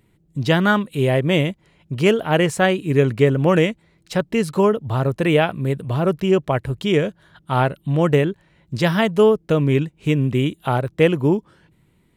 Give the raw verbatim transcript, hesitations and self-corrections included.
ᱡᱟᱱᱟᱢ ᱺᱮᱭᱟᱭ ᱢᱮ ᱜᱮᱞᱟᱨᱮᱥᱟᱭ ᱤᱨᱟᱹᱞᱜᱮᱞ ᱢᱚᱲᱮ ᱪᱷᱚᱛᱛᱤᱥᱜᱚᱲ, ᱵᱷᱟᱨᱚᱛ ᱨᱮᱭᱟᱜ ᱢᱤᱫ ᱵᱷᱟᱨᱚᱛᱤᱭᱟᱹ ᱯᱟᱴᱚᱠᱤᱭᱟᱹ ᱟᱨ ᱢᱚᱰᱮᱞ, ᱡᱟᱦᱟᱸᱭ ᱫᱚ ᱛᱟᱢᱤᱞ, ᱦᱤᱱᱫᱤ ᱟᱨ ᱛᱮᱞᱮᱜᱩ